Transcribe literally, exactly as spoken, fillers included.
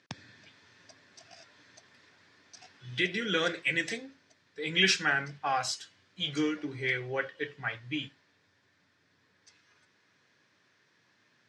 "Did you learn anything?" the Englishman asked, eager to hear what it might be.